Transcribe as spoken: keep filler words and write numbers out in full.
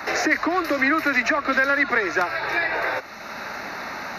Secondo minuto di gioco della ripresa.